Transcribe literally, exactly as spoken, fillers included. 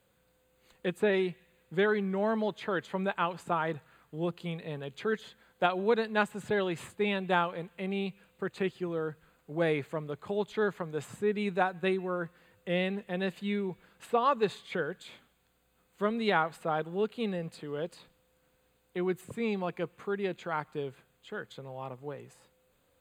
It's a very normal church from the outside looking in, a church that wouldn't necessarily stand out in any particular way from the culture, from the city that they were in. And if you saw this church from the outside looking into it, it would seem like a pretty attractive church in a lot of ways.